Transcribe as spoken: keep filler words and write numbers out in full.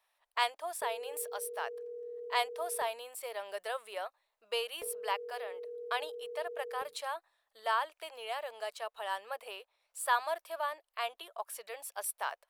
Anthocyanins असतात. अँथोसायनिनचे रंगद्रव्य बेरीज, ब्लॅककरंट आणि इतर प्रकारच्या लाल ते निळ्या रंगाच्या फळांमध्ये सामर्थ्यवान अँटीऑक्सिडंट्स असतात.